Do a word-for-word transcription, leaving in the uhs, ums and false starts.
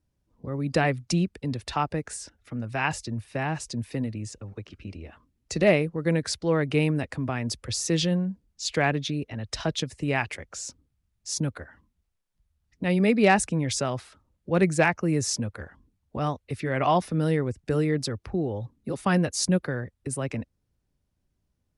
where we dive deep into topics from the vast and vast infinities of Wikipedia. Today, we're going to explore a game that combines precision, strategy, and a touch of theatrics, snooker. Now, you may be asking yourself, what exactly is snooker? Well, if you're at all familiar with billiards or pool, you'll find that snooker is like an